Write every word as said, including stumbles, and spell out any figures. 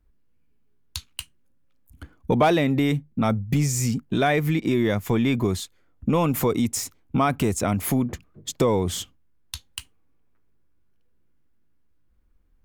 Obalende na busy, lively area for Lagos, known for its markets and food stalls.